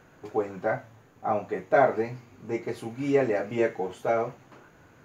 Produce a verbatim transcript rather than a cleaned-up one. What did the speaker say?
cuenta, aunque tarde, de que su guía le había costado